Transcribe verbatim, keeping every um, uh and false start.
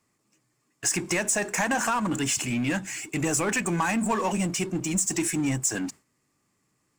Es gibt derzeit keine Rahmenrichtlinie, in der solche gemeinwohlorientierten Dienste definiert sind.